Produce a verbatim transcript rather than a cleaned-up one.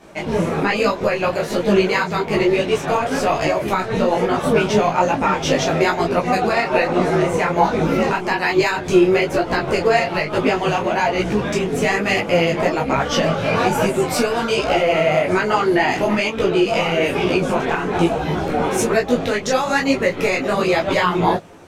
Ma io quello che ho sottolineato anche nel mio discorso e ho fatto un auspicio alla pace, cioè abbiamo troppe guerre, noi siamo attanagliati in mezzo a tante guerre, dobbiamo lavorare tutti insieme eh, per la pace, istituzioni eh, ma non con metodi eh, importanti, soprattutto i giovani, perché noi abbiamo